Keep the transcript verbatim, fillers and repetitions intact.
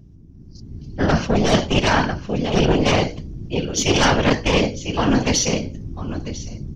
La fulla tira, la fulla i vinet, i l'ocil arbre té, si bo no té set o no té set.